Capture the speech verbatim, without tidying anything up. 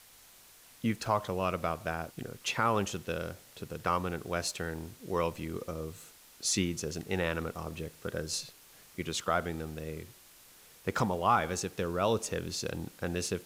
you've talked a lot about that, you know, challenge to the to the dominant Western worldview of seeds as an inanimate object, but as you're describing them, they they come alive as if they're relatives, and, and as if